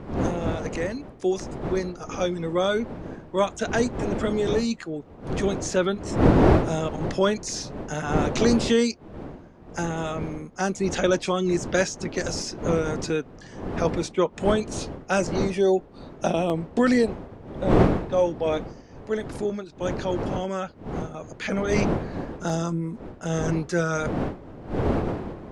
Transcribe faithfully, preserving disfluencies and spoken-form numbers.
uh, again, fourth win at home in a row. We're up to eighth in the Premier League, or joint seventh uh, on points. Uh, clean sheet. Um, Anthony Taylor trying his best to get us uh, to help us drop points as usual. Um, brilliant uh, goal by, brilliant performance by Cole Palmer, uh, a penalty, um, and uh,